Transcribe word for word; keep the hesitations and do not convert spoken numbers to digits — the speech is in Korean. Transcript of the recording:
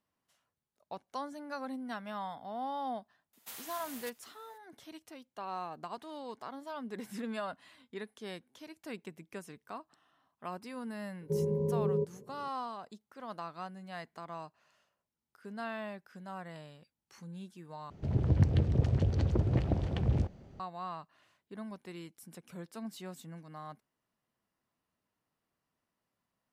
어떤 생각을 했냐면 어, 이 사람들 참 캐릭터 있다. 나도 다른 사람들이 들으면 이렇게 캐릭터 있게 느껴질까? 라디오는 진짜로 누가 이끌어 나가느냐에 따라 그날 그날의 분위기와 와 이런 것들이 진짜 결정 지어지는구나.